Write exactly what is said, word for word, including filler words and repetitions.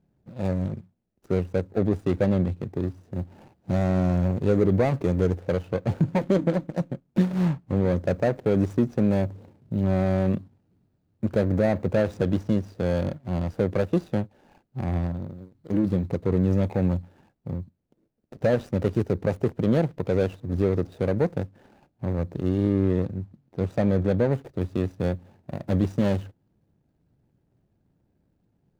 скажем так, области экономики. То есть я говорю банки, он говорит хорошо. Вот. А так действительно, когда пытаешься объяснить свою профессию людям, которые не знакомы, пытаешься на каких-то простых примерах показать, что где вот это все работает. Вот. И то же самое для бабушки, то есть если объясняешь